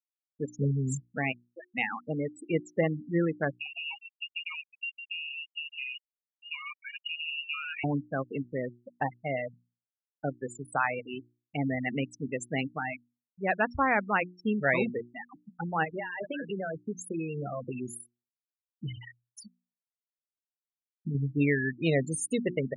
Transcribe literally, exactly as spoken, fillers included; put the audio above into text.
this mm-hmm. strength now, and it's it's been really frustrating. Own self-interest ahead of the society, and then it makes me just think like, yeah, that's why I'm like team right. COVID now. I'm like, yeah, I think, you know, I keep seeing all these weird, you know, just stupid things.